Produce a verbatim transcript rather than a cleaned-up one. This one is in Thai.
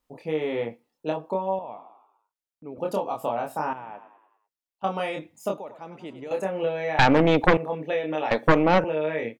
โอเค แล้วก็หนูก็จบอักษรศาสตร์ทำไมสะกดคำผิดเยอะจังเลยอ่ะ มันมีคนคอมเพลนมาหลายคนมากเลย